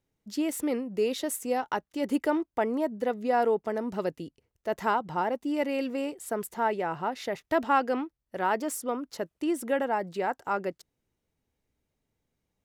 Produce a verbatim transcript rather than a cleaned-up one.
राज्येस्मिन् देशस्य अत्यधिकं पण्यद्रव्यारोपणं भवति, तथा भारतीयरेल्वे संस्थायाः षष्ठभागं राजस्वं छत्तीसगढ राज्यात् आगच्छति।